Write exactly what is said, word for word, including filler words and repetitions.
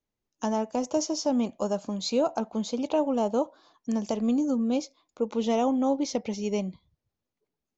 En el cas de cessament o defunció, el Consell Regulador, en el termini d'un mes, proposarà un nou vicepresident.